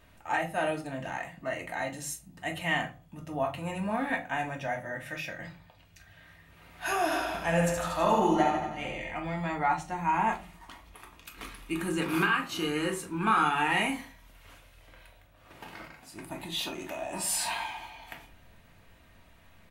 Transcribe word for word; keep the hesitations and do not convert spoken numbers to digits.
I thought I was gonna die. Like, I just, I can't with the walking anymore. I'm a driver for sure. And it's cold out there. I'm wearing my Rasta hat because it matches my, let's see if I can show you guys.